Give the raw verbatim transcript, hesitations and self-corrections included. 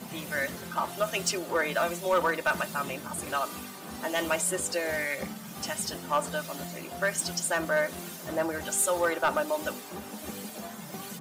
fever and the cough. Nothing too worried. I was more worried about my family and passing it on. And then my sister tested positive on the thirty-first of December, and then we were just so worried about my mum that